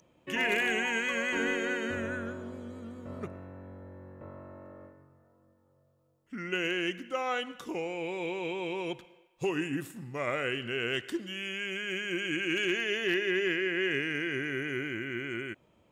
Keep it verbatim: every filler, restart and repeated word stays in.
Leg dein Kopf auf meine Knie.